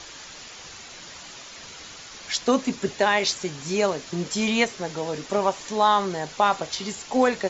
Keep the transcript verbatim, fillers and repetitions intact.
Что ты пытаешься делать? Интересно, говорю, православная, папа, через сколько